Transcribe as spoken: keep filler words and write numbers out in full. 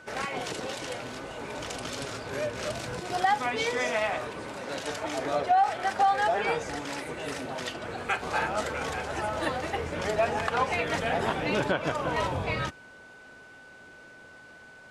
Got it. Thank you. To the left, please. Straight ahead. Joe, in the corner, please. Okay.